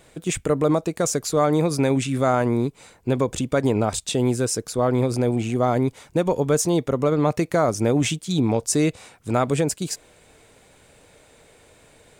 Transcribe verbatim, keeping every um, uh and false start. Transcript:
Totiž problematika sexuálního zneužívání nebo případně nařčení ze sexuálního zneužívání nebo obecně problematika zneužití moci v náboženských